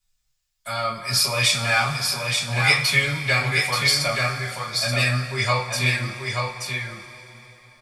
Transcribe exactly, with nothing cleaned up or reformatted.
Um, installation now. Installation. We'll now. get two done we'll before, get two the summer, done before the summer, and then we hope to. We hope to.